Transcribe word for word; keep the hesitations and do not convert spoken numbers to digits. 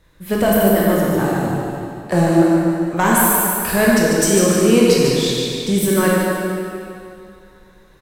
Wird das denn immer so bleiben? Ähm, was könnte theoretisch diese neue